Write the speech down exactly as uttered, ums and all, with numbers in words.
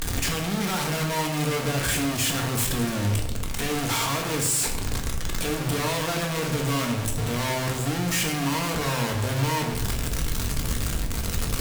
چنین قهرمانی را در خویش نهفته بود. ای حارس، ای داور مردگان، داروش ما را به ما